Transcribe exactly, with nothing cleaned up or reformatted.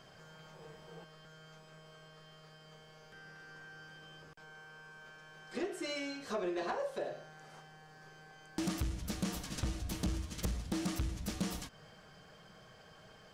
Grüezi, kann man Ihnen helfen?